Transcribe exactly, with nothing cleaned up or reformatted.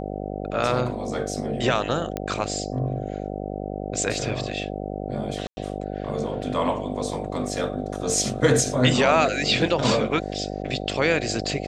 Äh, zwei Komma sechs Millionen. Ja, ne? Krass. Mhm. Ist echt ja. heftig. Ja, ich also ob du da noch irgendwas vom Konzert mitkriegst. Ja, ich finde auch verrückt, wie teuer diese Tickets